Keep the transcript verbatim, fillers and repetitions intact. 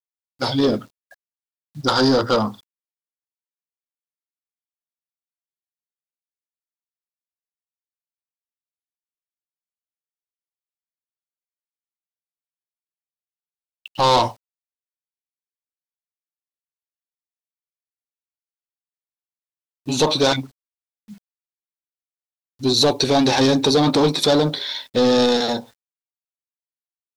ده حقيقة ده حقيقة فعلا. اه بالظبط ده يعني. بالظبط فعلا دي حقيقة، انت زي ما انت قلت فعلا. آه